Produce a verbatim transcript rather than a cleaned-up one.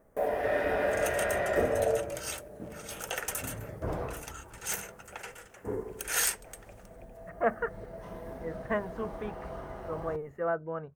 Está en su pick, como dice Bad Bunny.